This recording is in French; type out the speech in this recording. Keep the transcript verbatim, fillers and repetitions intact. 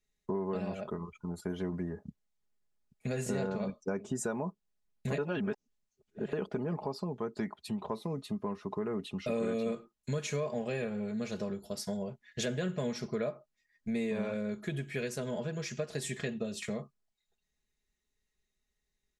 Oh, ouais, non, je, Euh, connais- je connaissais, j'ai oublié. Vas-y, à Euh, toi. c'est à qui, c'est à moi? Ouais. D'ailleurs, bah, d'ailleurs, t'aimes bien le croissant ou pas? T'es team croissant ou team pain au chocolat ou team chocolatine? Euh, moi, tu vois, en vrai, euh, moi, j'adore le croissant, en vrai. J'aime bien le pain au chocolat, mais Ouais. euh, que depuis récemment. En fait, moi, je suis pas très sucré de base, tu vois.